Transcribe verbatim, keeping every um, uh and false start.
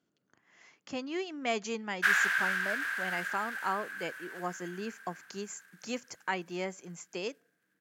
Can you imagine my disappointment when I found out that it was a list of gifts, gift ideas instead?